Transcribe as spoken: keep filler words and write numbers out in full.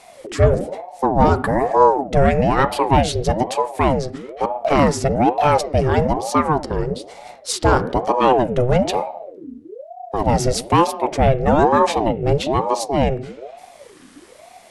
Truth for Walker. During the observations of the two friends had passed and repassed behind them several times, stopped at the name of De Winter. But as his face betrayed no emotion at mention of this name,